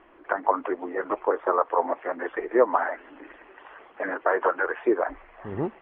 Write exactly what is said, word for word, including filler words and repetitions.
están contribuyendo pues a la promoción de ese idioma en, en el país donde residan. Uh-huh.